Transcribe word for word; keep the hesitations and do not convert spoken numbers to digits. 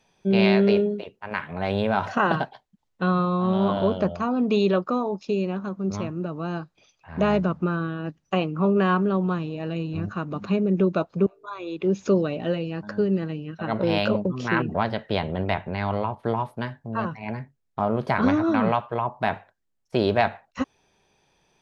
อืแกติดติดม ผนังอะไรอย่างนี้เปล่า ค่ะอ๋อ เโอ้แต่ออถ้ามันดีเราก็โอเคนะคะคุณแชเนาะมป์แบบว่าใช่ได้แบบมาแต่งห้องน้ำเราใหม่อะไรอย่างอืเงี้ยค่ะแบบให้มมันดูแบบดูใหม่ดูสวยอะไรเงี้ยเออขึ้นอะไรเงี้ยแล้วกำแพค่ะเอองก็โอเคห้องน้ำผมว่าจะเปลี่ยนเป็นแบบแนวล็อบล็อบนะคุณกค่ะระแตนะเรารู้จักอ่ไหมครับแนวล็อบาล็อบแบบสีแบบ